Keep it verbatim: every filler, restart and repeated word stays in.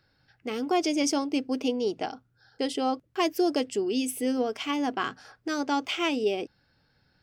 难怪这些兄弟不听你的，就说快做个主意，斯罗开了吧，闹到太爷。